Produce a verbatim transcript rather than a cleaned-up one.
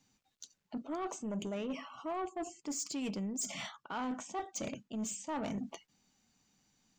Approximately half of the students are accepted in seventh.